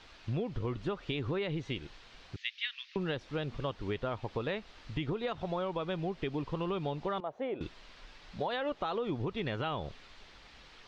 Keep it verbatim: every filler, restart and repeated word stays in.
মোৰ ধৈৰ্য শেষ হৈ আহিছিল যেতিয়া নতুন ৰেষ্টুৰেণ্টখনত ৱেটাৰসকলে দীঘলীয়া সময়ৰ বাবে মোৰ টেবুলখনলৈ মন কৰা নাছিল। মই আৰু তালৈ উভতি নাযাওঁ।